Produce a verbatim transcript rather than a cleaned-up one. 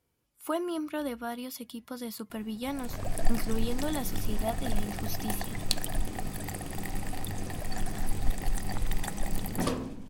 Fue miembro de varios equipos de supervillanos, incluyendo la Sociedad de la Injusticia.